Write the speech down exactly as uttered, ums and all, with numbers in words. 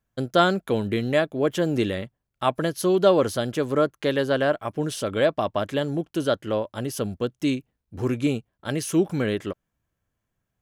अनंतान कौंडिण्याक वचन दिलें, आपणें चवदा वर्सांचें व्रत केलें जाल्यार आपूण सगळ्या पापांतल्यान मुक्त जातलों आनी संपत्ती, भुरगीं आनी सूख मेळयतलों.